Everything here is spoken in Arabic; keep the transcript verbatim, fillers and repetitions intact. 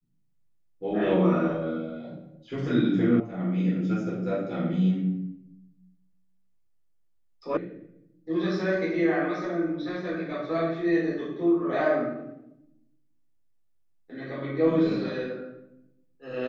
هو ايوه. آه، شفت الفيلم بتاع مين، المسلسل بتاع بتاع مين؟ هو في مسلسلات كتير، يعني مثلا المسلسل اللي كان طالع فيه الدكتور ام، اللي كان متجوز اه. آه،